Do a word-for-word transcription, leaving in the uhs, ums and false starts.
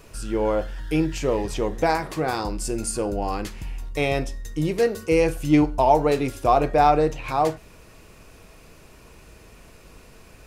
your intros, your backgrounds, and so on. And even if you already thought about it, how